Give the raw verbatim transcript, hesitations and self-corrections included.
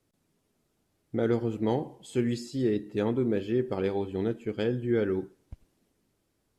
Malheureusement, celui-ci a été endommagé par l'érosion naturelle due à l'eau.